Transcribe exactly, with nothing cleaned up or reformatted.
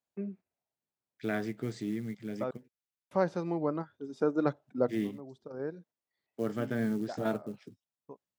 Mm. Clásico, sí, muy La clásico. Fa esa es muy buena, esa es de la la que más me Sí. gusta de él. Porfa, también me Y gusta ya harto.